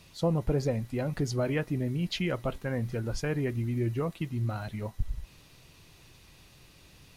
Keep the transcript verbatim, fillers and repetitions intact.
Sono presenti anche svariati nemici appartenenti alla serie di videogiochi di Mario.